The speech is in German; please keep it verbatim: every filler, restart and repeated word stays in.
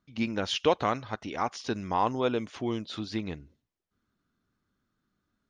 Gegen das Stottern hat die Ärztin Manuel empfohlen zu singen.